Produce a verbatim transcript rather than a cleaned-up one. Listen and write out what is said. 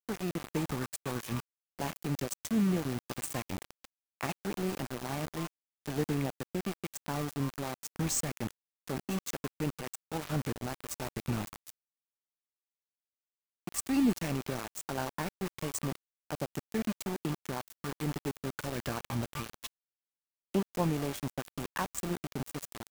ultraviolet vapor explosion lasting just two millionths of a second, accurately and reliably delivering up to thirty-six thousand drops per second from each of the Quintret's four hundred microscopic nozzles. Extremely tiny drops allow accurate placement of up to thirty-two ink drops per individual color dot on the page. Ink formulations must be absolutely consistent